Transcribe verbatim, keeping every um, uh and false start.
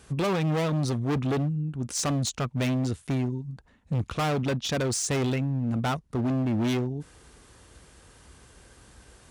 Blowing realms of woodland, with sun-struck veins of field, and cloud-led shadows sailing about the windy wheel.